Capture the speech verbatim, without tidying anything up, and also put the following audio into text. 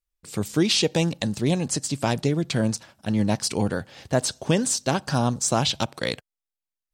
for free shipping and three sixty-five day returns on your next order. That's quince.com slash upgrade.